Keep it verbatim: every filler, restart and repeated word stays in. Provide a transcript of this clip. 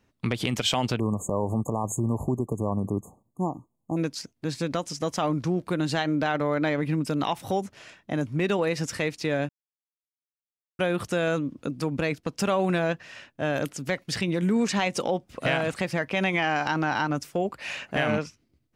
een beetje interessant te doen of zo. Of om te laten zien hoe goed ik het wel niet doe. Ja. En het, dus de, dat, is, dat zou een doel kunnen zijn. Daardoor, nou ja, wat je noemt een afgod. En het middel is, het geeft je vreugde, het doorbreekt patronen, uh, het wekt misschien jaloersheid op, ja. uh, het geeft herkenning aan, aan het volk. Uh, ja.